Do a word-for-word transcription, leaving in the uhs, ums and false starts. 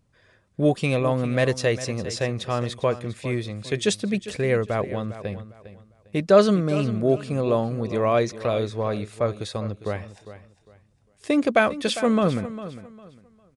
Walking along and meditating at the same time is quite confusing, so just to be clear about one thing. It doesn't mean walking along with your eyes closed while you focus on the breath. Think about just for a moment.